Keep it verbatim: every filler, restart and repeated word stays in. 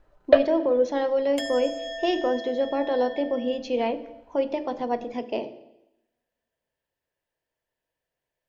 বৃদ্ধ গৰু চৰাবলৈ গৈ সেই গছ দুজোপাৰ তলতে বহি জিৰাই সৈতে কথা পাতি থাকে।